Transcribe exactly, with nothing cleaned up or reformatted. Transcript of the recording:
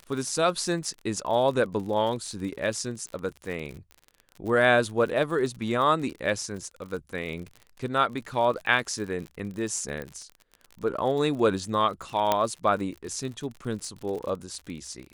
For the substance is all that belongs to the essence of a thing, whereas whatever is beyond the essence of a thing cannot be called accident in this sense, but only what is not caused by the essential principle of the species.